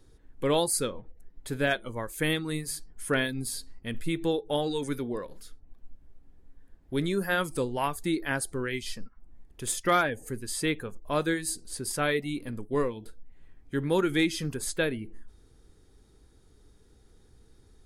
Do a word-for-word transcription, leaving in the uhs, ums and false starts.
but also to that of our families, friends, and people all over the world. When you have the lofty aspiration to strive for the sake of others, society, and the world, your motivation to study